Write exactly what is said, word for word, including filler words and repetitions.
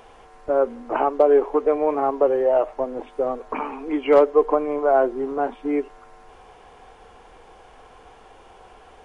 هم برای خودمون هم برای افغانستان ایجاد بکنیم و از این مسیر